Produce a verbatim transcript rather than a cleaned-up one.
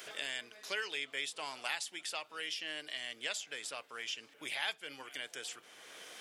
And clearly, based on last week's operation and yesterday's operation, we have been working at this for